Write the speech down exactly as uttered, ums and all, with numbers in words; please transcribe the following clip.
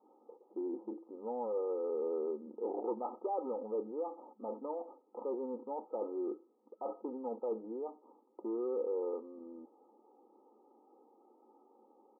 c'est effectivement euh, remarquable, on va dire. Maintenant, très honnêtement, ça veut absolument pas dire que euh,